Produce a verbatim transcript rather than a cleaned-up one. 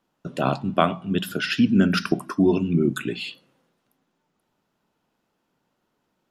Datenbanken mit verschiedenen Strukturen möglich.